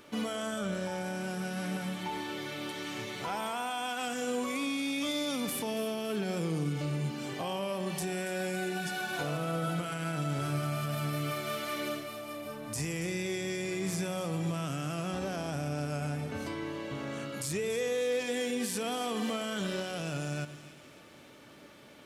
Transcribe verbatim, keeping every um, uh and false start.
Days of my life.